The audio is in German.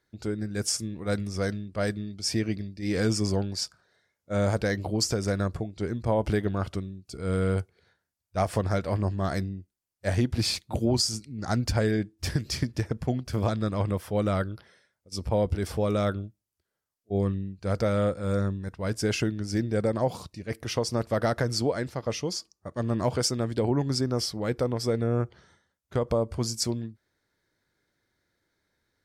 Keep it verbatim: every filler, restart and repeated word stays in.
Und in den letzten oder in seinen beiden bisherigen D E L-Saisons äh, hat er einen Großteil seiner Punkte im Powerplay gemacht und äh, davon halt auch nochmal einen erheblich großen Anteil der Punkte waren dann auch noch Vorlagen, also Powerplay-Vorlagen. Und da hat er äh, Matt White sehr schön gesehen, der dann auch direkt geschossen hat. War gar kein so einfacher Schuss. Hat man dann auch erst in der Wiederholung gesehen, dass White dann noch seine Körperposition